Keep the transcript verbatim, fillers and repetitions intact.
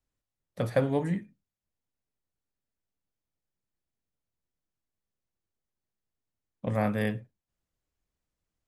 انت بتحب بابجي؟ ولا اعدادي؟